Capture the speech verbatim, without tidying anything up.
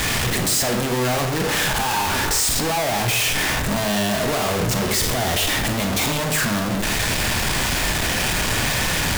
cite me relevant. Uh, Splash, uh, well, it's like Splash, and then Tantrum.